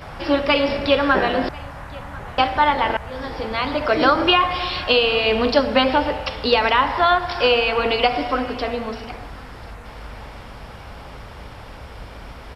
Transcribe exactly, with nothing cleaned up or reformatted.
Zulka, yo quiero mandarle un saludo para la Radio Nacional de Colombia. Eh, muchos besos y abrazos. Eh, bueno, y gracias por escuchar mi música.